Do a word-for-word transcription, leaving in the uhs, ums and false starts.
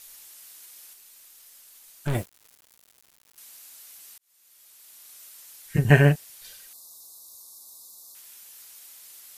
はい。